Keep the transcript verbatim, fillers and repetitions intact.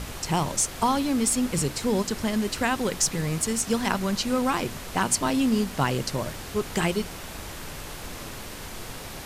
hotels. All you're missing is a tool to plan the travel experiences you'll have once you arrive. That's why you need Viator. Book guided